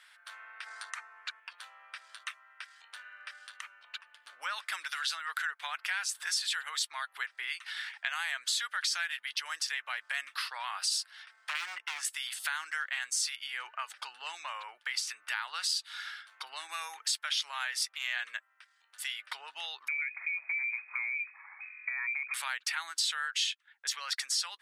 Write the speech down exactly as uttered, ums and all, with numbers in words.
Welcome to the Resilient Recruiter Podcast. This is your host, Mark Whitby, and I am super excited to be joined today by Ben Cross. Ben is the founder and C E O of Glomo, based in Dallas. Glomo specializes in the global provide talent search as well as consult